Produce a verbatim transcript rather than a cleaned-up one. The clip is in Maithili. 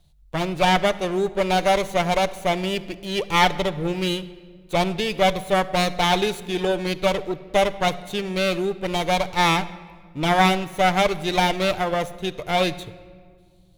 पंजाबक रूपनगर शहरक समीप ई आर्द्रभूमि चंडीगढ़सँ पैंतालीस किलोमीटर उत्तर पश्चिम में रूपनगर आ नवांशहर जिला में अवस्थित अछि।